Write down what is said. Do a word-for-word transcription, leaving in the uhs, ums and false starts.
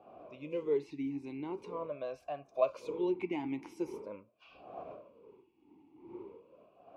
The university has an autonomous and flexible academic system.